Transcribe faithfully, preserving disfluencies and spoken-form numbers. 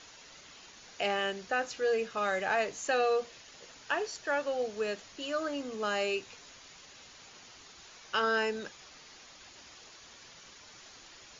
And that's really hard. I so I struggle with feeling like I'm